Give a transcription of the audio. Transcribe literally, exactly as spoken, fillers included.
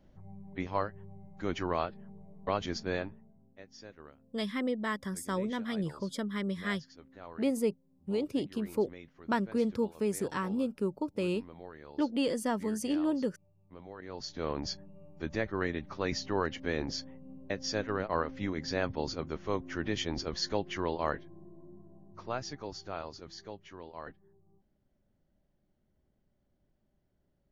Bihar, Gujarat, Rajasthan, et cetera. Ngày hai mươi ba tháng sáu năm hai nghìn không trăm hai mươi hai, biên dịch Nguyễn Thị Kim Phụng, bản quyền thuộc về dự án nghiên cứu quốc tế. Lục địa già vốn dĩ luôn được memorial stones, the decorated clay storage bins, et cetera are a few examples of the folk traditions of sculptural art. Classical styles of sculptural art.